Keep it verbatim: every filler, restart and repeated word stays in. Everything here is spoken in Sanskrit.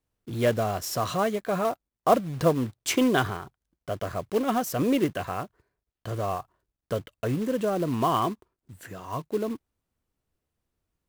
यदा सहायकः अर्धं छिन्नः ततः पुनः सम्मिलितः तदा तत् ऐन्द्रजालं मां व्याकुलम्।